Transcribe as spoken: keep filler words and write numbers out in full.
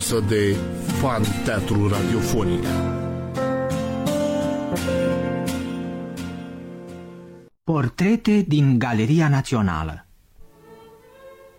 de Fan Teatru Radiofonic. Portrete din Galeria Națională.